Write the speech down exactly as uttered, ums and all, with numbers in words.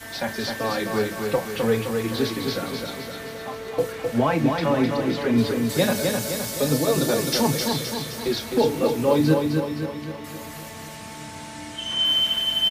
satisfied with doctoring existing sounds. Why the tied to the strings of the piano, when the world of electronics is full of noises.